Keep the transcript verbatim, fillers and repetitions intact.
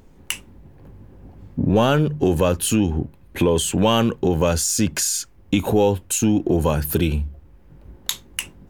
one over two plus one over six equal two over three.